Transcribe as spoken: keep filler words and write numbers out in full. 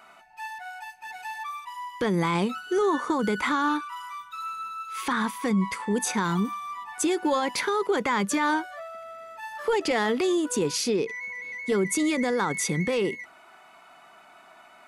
本来落后的他发愤图强，结果超过大家。或者另一解释，有经验的老前辈